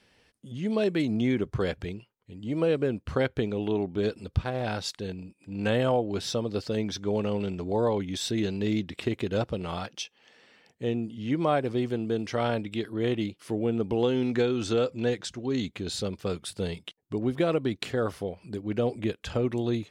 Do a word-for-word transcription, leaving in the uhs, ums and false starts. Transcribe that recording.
You may be new to prepping, and you may have been prepping a little bit in the past, and now with some of the things going on in the world, you see a need to kick it up a notch. And you might have even been trying to get ready for when the balloon goes up next week, as some folks think. But we've got to be careful that we don't get totally